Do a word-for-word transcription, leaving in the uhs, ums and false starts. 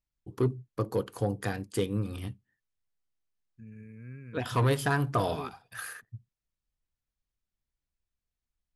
ปุ๊บปรากฏโครงการเจ๊งอย่างเงี้ยอืมแล้วเขาไม่สร้างต่อคือ อะ